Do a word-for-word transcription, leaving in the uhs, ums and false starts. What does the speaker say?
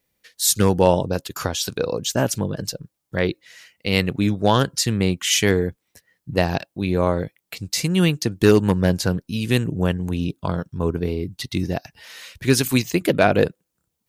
snowball about to crush the village. That's momentum, right? And we want to make sure that we are continuing to build momentum even when we aren't motivated to do that. Because if we think about it,